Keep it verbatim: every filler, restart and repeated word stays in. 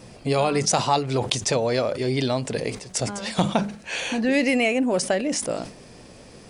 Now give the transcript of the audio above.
Jag har lite så halvlockigt hår. Jag, jag gillar inte det riktigt. Så att, ja. Men du är din egen hårstylist då?